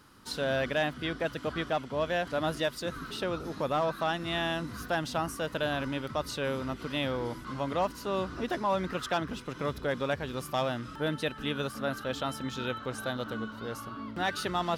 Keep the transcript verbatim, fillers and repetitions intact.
Grałem w piłkę, tylko piłka w głowie, zamiast dziewczyn. Się układało fajnie, dostałem szansę, trener mnie wypatrzył na turnieju w Wągrowcu. No i tak małymi kroczkami, krocz po kroczku, jak dolechać dostałem. Byłem cierpliwy, dostawałem swoje szanse, myślę, że wykorzystałem do tego, tu jestem. No jak się mama